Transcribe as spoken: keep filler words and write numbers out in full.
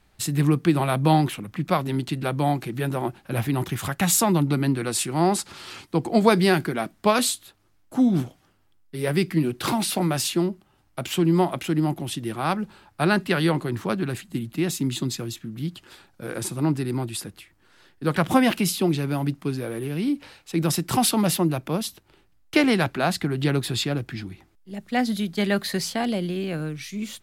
s'est développée dans la banque, sur la plupart des métiers de la banque, et bien dans, elle a fait une entrée fracassante dans le domaine de l'assurance. Donc on voit bien que la Poste couvre, et avec une transformation absolument, absolument considérable, à l'intérieur, encore une fois, de la fidélité à ses missions de service public, euh, un certain nombre d'éléments du statut. Et donc la première question que j'avais envie de poser à Valérie, c'est que dans cette transformation de la Poste, quelle est la place que le dialogue social a pu jouer ? La place du dialogue social, elle est euh, juste